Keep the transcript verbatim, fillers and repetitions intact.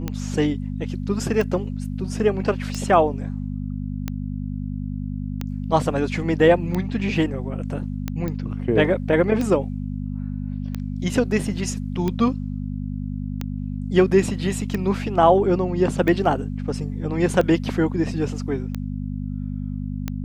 Não sei, é que tudo seria tão, tudo seria muito artificial, né? Nossa, mas eu tive uma ideia muito de gênio agora, tá? Muito. Okay. Pega, pega a minha visão. E se eu decidisse tudo e eu decidisse que no final eu não ia saber de nada? Tipo assim, eu não ia saber que foi eu que decidi essas coisas.